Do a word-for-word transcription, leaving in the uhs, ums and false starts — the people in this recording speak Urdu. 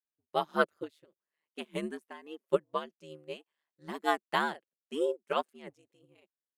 بہت خوش ہوں کہ ہندوستانی فٹ بال ٹیم نے لگاتار تین ٹرافیاں جیتی ہیں۔